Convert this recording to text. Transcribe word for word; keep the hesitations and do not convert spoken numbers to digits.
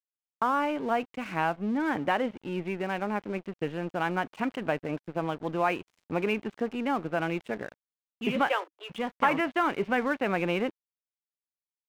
I like to have none. That is easy. Then I don't have to make decisions, and I'm not tempted by things because I'm like, well, do I, am I going to eat this cookie? No, because I don't eat sugar. You it's just my, don't. You just don't. I just don't. It's my birthday. Am I going to eat it?